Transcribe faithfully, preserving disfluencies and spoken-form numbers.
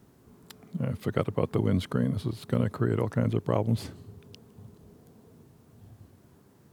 I forgot about the windscreen. This is going to create all kinds of problems.